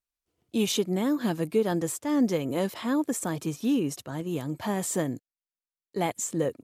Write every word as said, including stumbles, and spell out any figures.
You should now have a good understanding of how the site is used by the young person. Let's look